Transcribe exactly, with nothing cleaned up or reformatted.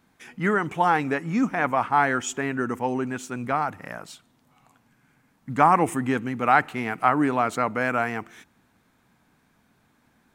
You're implying that you have a higher standard of holiness than God has. God will forgive me, but I can't. I realize how bad I am.